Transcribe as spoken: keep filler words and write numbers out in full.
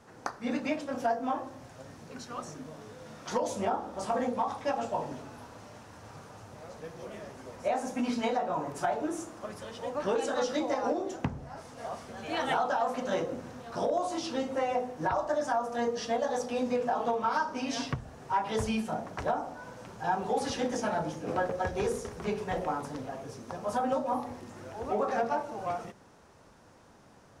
Wie ging es beim zweiten Mal? Entschlossen. Entschlossen, ja? Was habe ich denn gemacht, körpersprachlich? Erstens bin ich schneller gegangen. Zweitens, größere Schritte und lauter aufgetreten. Große Schritte, lauteres Auftreten, schnelleres Gehen wirkt automatisch aggressiver. Ja? Ähm, große Schritte sind auch wichtig, weil, weil das wirkt nicht wahnsinnig aggressiv. Was habe ich noch gemacht? Oberkörper?